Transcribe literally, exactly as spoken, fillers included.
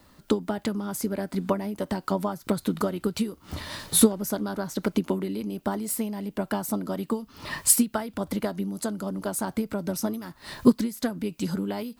तोपबाट महाशिवरात्रि बढाई तथा कवाज प्रस्तुत गरेको थियो। सो अवसरमा राष्ट्रपति पौडेलले नेपाली सेनाले प्रकाशन गरेको सिपाही पत्रिका विमोचन गर्नुका साथै प्रदर्शनीमा उत्कृष्ट व्यक्तिहरूलाई